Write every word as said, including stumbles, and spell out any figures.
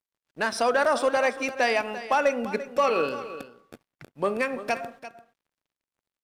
Nah, saudara-saudara kita yang paling getol mengangkat